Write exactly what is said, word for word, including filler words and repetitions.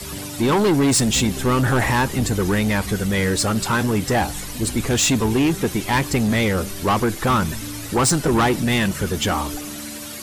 The only reason she'd thrown her hat into the ring after the mayor's untimely death was because she believed that the acting mayor, Robert Gunn, wasn't the right man for the job.